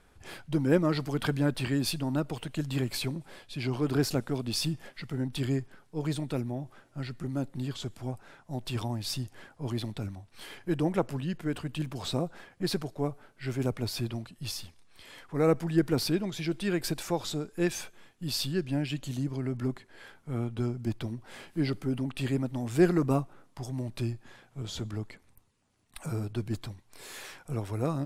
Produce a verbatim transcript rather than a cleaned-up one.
De même, hein, je pourrais très bien tirer ici dans n'importe quelle direction. Si je redresse la corde ici, je peux même tirer horizontalement. Hein, je peux maintenir ce poids en tirant ici horizontalement. Et donc la poulie peut être utile pour ça, et c'est pourquoi je vais la placer donc ici. Voilà, la poulie est placée. Donc si je tire avec cette force F ici, eh bien j'équilibre le bloc euh, de béton. Et je peux donc tirer maintenant vers le bas pour monter euh, ce bloc euh, de béton. Alors voilà. Hein.